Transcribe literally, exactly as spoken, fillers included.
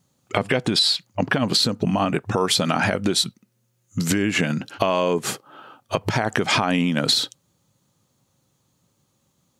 I've got this, I'm kind of a simple-minded person. I have this vision of a pack of hyenas